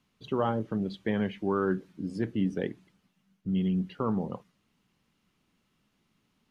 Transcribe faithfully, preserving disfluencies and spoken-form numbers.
It's derived from the Spanish word "zipizape", meaning turmoil.